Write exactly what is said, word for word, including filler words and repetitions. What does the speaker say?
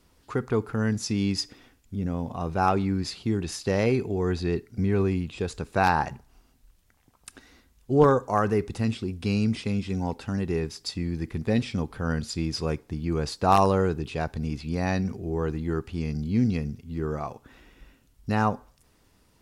cryptocurrencies, you know, uh, values here to stay, or is it merely just a fad? Or are they potentially game-changing alternatives to the conventional currencies like the U S dollar, the Japanese yen, or the European Union euro? Now,